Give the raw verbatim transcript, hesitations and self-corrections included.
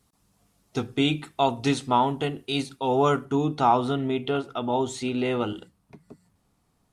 The peak of this mountain is over two thousand meters above sea level.